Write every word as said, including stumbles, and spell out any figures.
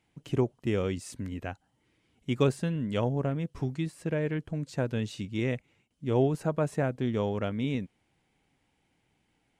기록되어 있습니다. 이것은 여호람이 북이스라엘을 통치하던 시기에 여호사밧의 아들 여호람이